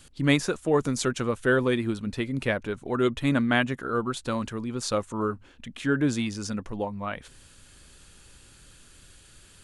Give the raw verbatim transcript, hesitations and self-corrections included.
He may set forth in search of a fair lady who has been taken captive, or to obtain a magic herb or stone to relieve a sufferer, to cure diseases, and to prolong life.